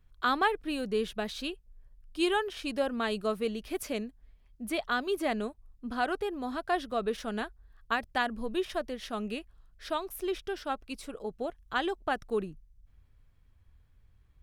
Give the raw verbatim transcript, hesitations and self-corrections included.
আমার প্রিয় দেশবাসী, কিরণ সিদর মাইগভে লিখেছেন যে আমি যেন ভারতের মহাকাশ গবেষণা আর তার ভবিষ্যতের সঙ্গে সংশ্লিষ্ট সবকিছুর ওপর আলোকপাত করি।